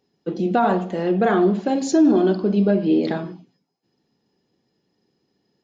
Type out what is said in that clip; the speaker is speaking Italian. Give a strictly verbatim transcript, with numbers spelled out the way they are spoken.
Di Walter Braunfels, monaco di Baviera.